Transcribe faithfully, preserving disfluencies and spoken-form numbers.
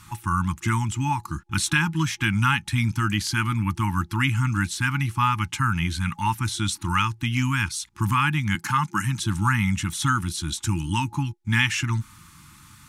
law firm of Jones Walker, established in nineteen thirty-seven with over three hundred seventy-five attorneys and offices throughout the U S, providing a comprehensive range of services to a local, national,